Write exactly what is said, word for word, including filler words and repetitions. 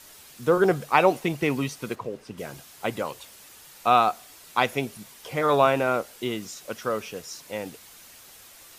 they're going to, I don't think they lose to the Colts again. I don't. Uh, I think Carolina is atrocious, and